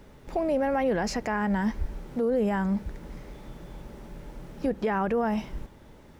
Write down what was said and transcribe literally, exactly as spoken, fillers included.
พรุ่งนี้มันมาอยู่ราชการนะรู้หรือยังหยุดยาวด้วย